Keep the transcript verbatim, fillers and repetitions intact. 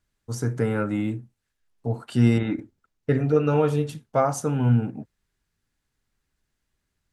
você tem ali, porque, querendo ou não, a gente passa, mano.